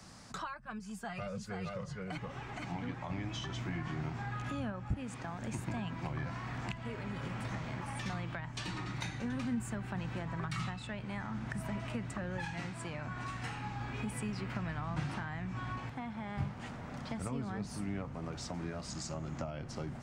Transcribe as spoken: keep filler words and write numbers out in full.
Car comes, he's like, right, let's, go, like let's go, let's go, let's go. I'm gonna get onions just for you, Gina. Ew, please don't. They stink. Oh, yeah. I hate when he eats onions. Smelly breath. It would have been so funny if you had the mustache right now, because that kid totally knows you. He sees you coming all the time. Haha. Jesse wants. It always messes me up when like somebody else is on a diet. It's like